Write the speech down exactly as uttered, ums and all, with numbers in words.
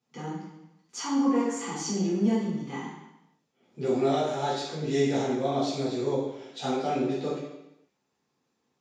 천구백사십육 년입니다. 누구나 다 지금 얘기하는 거와 마찬가지로 잠깐 우리 또